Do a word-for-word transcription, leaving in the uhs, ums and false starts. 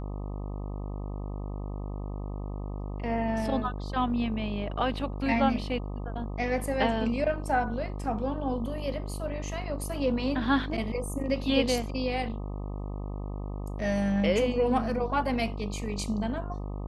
Son Ee, akşam yemeği. Ay çok duyulan bir yani şeydi de. evet evet Ee, biliyorum tabloyu. Tablonun olduğu yeri mi soruyor şu an, yoksa yemeğin e, resimdeki yeri. geçtiği yer? Ee, çok Roma, Ee, Roma demek geçiyor içimden ama.